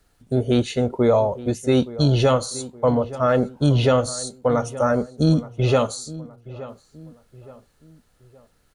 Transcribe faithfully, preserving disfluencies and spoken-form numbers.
In Haitian Creole, we say Ijans one more time, Ijans one last time, Ijans.